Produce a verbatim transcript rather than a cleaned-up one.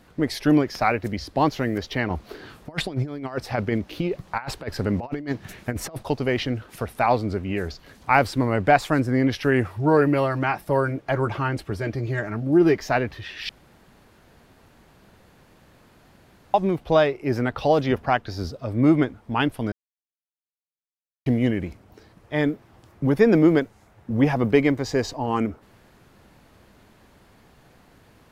I'm extremely excited to be sponsoring this channel. Martial and healing arts have been key aspects of embodiment and self-cultivation for thousands of years. I have some of my best friends in the industry, Rory Miller, Matt Thornton, Edward Hines presenting here, and I'm really excited to share. Evolve Move Play is an ecology of practices of movement, mindfulness, community. And within the movement, we have a big emphasis on